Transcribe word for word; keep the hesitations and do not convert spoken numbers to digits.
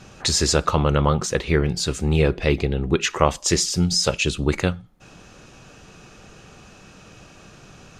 Practices are common amongst adherents of neo-pagan and witchcraft systems such as Wicca.